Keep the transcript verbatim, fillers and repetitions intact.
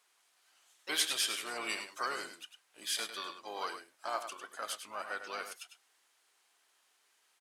"Business has really improved," he said to the boy after the customer had left.